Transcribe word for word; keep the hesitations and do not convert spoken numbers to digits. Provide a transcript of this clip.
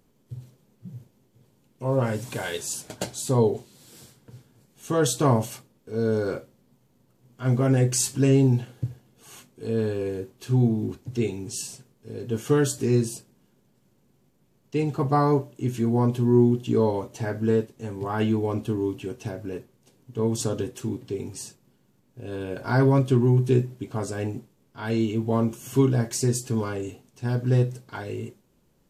Alright guys, so first off, uh, I'm gonna explain uh, two things. Uh, the first is, think about if you want to root your tablet and why you want to root your tablet. Those are the two things. Uh, I want to root it because I, I want full access to my tablet. I